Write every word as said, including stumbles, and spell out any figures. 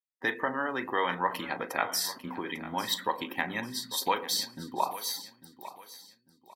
They primarily grow in rocky habitats, including moist rocky canyons, slopes, and bluffs.